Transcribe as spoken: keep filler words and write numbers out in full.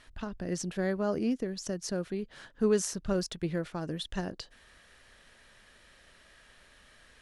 "Papa isn't very well either," said Sophie, who was supposed to be her father's pet.